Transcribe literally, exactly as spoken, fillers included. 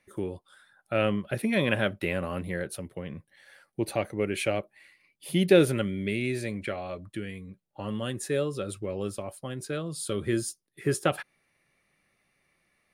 Cool. Um, I think I'm going to have Dan on here at some point, and we'll talk about his shop. He does an amazing job doing online sales as well as offline sales. So his his stuff